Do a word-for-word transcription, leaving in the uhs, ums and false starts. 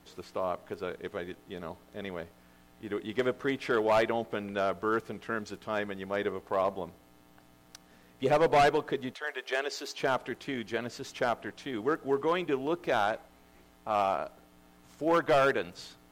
to stop because I, if I, you know, anyway, you do, you give a preacher a wide open uh, berth in terms of time, and you might have a problem. If you have a Bible, could you turn to Genesis chapter two? Genesis chapter two. We're we're going to look at uh, four gardens.